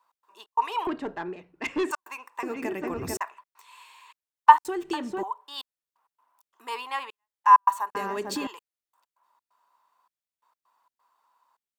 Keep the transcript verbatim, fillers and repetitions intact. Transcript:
y comí mucho también. Eso tengo que reconocerlo. Pasó el tiempo Pasó el... y me vine a vivir a Santiago de Chile.